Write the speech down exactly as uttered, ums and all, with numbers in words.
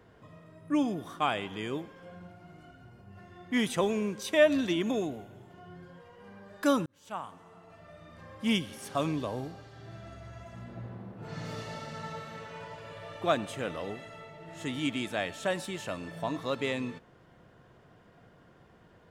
入海流。欲穷千里目，更上一层楼。鹳雀楼是屹立在山西省黄河边